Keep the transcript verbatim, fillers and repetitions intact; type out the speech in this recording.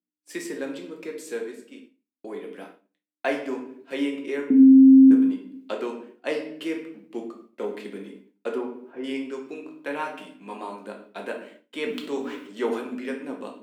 ꯁꯤꯁꯦ ꯂꯝꯖꯤꯡꯕ ꯀꯦꯕ ꯁꯔꯚꯤꯁꯀꯤ ꯑꯣꯏꯔꯕ꯭ꯔꯥ? ꯑꯩꯗꯣ ꯍꯌꯦꯡ ꯑꯦꯌꯔꯄꯣꯔꯠꯇꯕꯅꯤ ꯑꯗꯣ ꯑꯩ ꯀꯦꯕ ꯕꯨꯛ ꯇꯧꯈꯤꯕꯅꯤ ꯑꯗꯣ ꯍꯌꯦꯡꯗꯣ ꯄꯨꯡ ꯇꯔꯥꯒꯤ ꯃꯃꯥꯡꯗ ꯑꯗ ꯀꯦꯕꯇꯣ ꯌꯧꯍꯟꯕꯤꯔꯛꯅꯕ